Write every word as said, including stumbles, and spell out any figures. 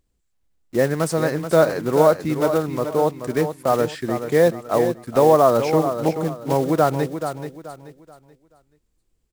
يعني مثلا انت دلوقتي بدل ما تقعد تلف على الشركات او تدور على شغل، ممكن موجود على النت.